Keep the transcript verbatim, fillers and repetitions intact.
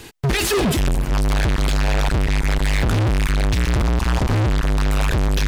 Bitch, you